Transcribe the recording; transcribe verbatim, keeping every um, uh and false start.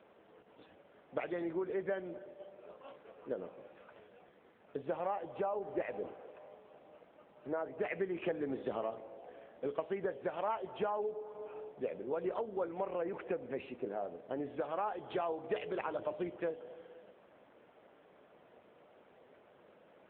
بعدين يقول إذن لا لا الزهراء تجاوب دعبل، هناك دعبل يكلم الزهراء، القصيدة الزهراء تجاوب دعبل، ولأول مرة يكتب بهالشكل هذا، يعني الزهراء تجاوب دعبل على قصيدته.